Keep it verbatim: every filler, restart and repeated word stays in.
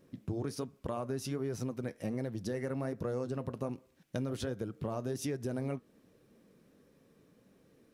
tourism പ്രാദേശിക വികസനത്തിന് എങ്ങനെ വിജയകരമായി പ്രയോജനപ്പെടുത്താം എന്ന വിഷയത്തിൽ പ്രാദേശിക ജനങ്ങൾ